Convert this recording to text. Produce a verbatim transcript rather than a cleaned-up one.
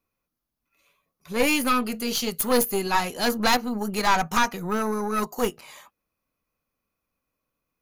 Please don't get this shit twisted. Like, us black people get out of pocket real, real, real quick.